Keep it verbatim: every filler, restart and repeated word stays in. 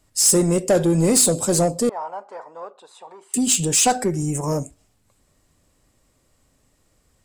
Ces métadonnées sont présentées à l'internaute sur les fiches de chaque livre.